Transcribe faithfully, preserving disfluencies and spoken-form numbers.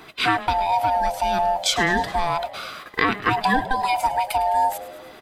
happen even within childhood. I, I don't believe that we can move